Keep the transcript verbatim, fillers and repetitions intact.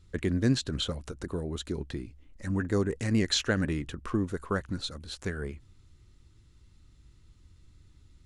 had convinced himself that the girl was guilty and would go to any extremity to prove the correctness of his theory.